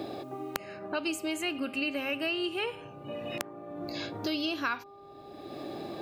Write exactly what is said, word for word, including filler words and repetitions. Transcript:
अब इसमें से गुठली रह गई है तो ये हाफ